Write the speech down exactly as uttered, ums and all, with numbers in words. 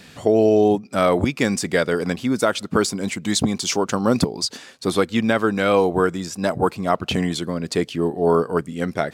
whole uh, weekend together. And then he was actually the person who introduced me into short-term rentals. So it's like, you never know where these networking opportunities are going to take you or, or the impact.